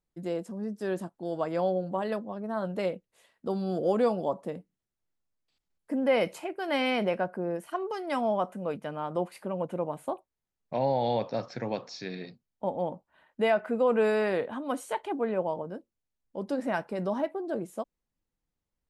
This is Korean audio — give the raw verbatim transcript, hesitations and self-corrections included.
이제 정신줄을 잡고 막 영어 공부하려고 하긴 하는데 너무 어려운 것 같아. 근데 최근에 내가 그 삼 분 영어 같은 거 있잖아. 너 혹시 그런 거 들어봤어? 어, 어, 나 들어봤지. 어, 어. 내가 그거를 한번 시작해 보려고 하거든? 어떻게 생각해? 너 해본 적 있어?